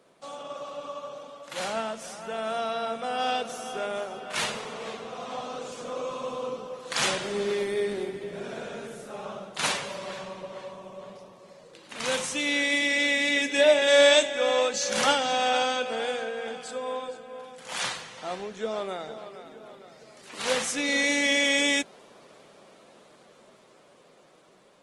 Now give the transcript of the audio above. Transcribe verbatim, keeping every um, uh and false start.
دستم از سر رسیده دشمن تو همون جانم رسید